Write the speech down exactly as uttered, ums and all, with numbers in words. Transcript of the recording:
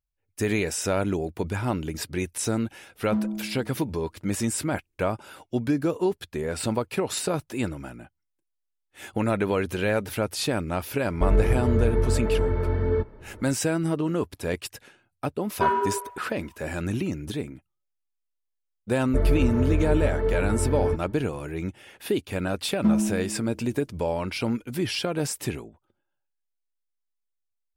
Teresa låg på behandlingsbritsen för att försöka få bukt med sin smärta och bygga upp det som var krossat inom henne. Hon hade varit rädd för att känna främmande händer på sin kropp. Men sen hade hon upptäckt att de faktiskt skänkte henne lindring. Den kvinnliga läkarens vana beröring fick henne att känna sig som ett litet barn som vyssades till ro.